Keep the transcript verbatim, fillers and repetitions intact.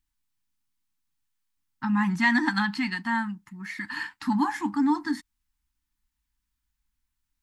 啊妈，你竟然能想到这个，但不是土拨鼠，更多的